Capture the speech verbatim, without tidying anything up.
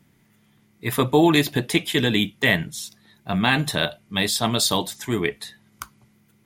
If a ball is particularly dense, a manta may somersault through it.